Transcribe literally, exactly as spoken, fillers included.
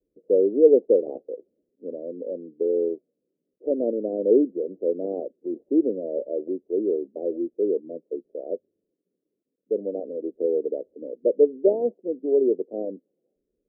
So real estate offers, you know, and, and their ten ninety-nine agents are not receiving a, a weekly or bi-weekly or monthly check, then we're not going to do payroll deduction there. But the vast majority of the time,